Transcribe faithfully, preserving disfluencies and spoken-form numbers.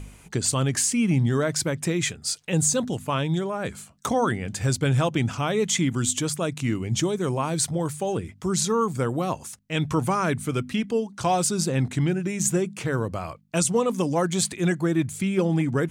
Focus on exceeding your expectations and simplifying your life. Corient has been helping high achievers just like you enjoy their lives more fully, preserve their wealth, and provide for the people, causes, and communities they care about. As one of the largest integrated fee-only